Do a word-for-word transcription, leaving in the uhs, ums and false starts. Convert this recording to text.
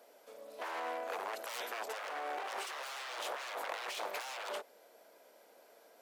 And we're thankful for Ocean College.